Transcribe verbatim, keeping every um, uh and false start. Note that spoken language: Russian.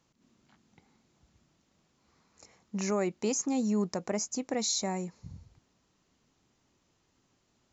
джой песня юта прости прощай